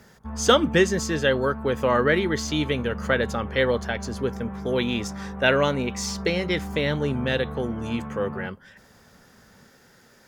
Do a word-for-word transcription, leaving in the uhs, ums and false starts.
Some businesses I work with are already receiving their credits on payroll taxes with employees that are on the expanded family medical leave program.